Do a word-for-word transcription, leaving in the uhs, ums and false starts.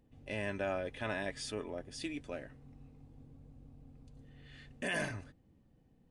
and uh, it kind of acts sort of like a C D player.